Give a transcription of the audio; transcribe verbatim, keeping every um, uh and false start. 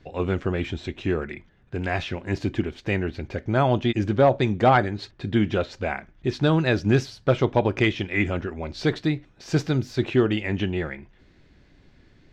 of Information Security. The National Institute of Standards and Technology is developing guidance to do just that. It's known as NIST Special Publication eight hundred dash one sixty, Systems Security Engineering.